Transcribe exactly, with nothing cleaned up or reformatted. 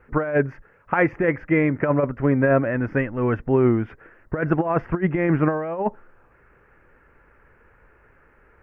Preds. High-stakes game coming up between them and the Saint Louis Blues. Preds have lost three games in a row.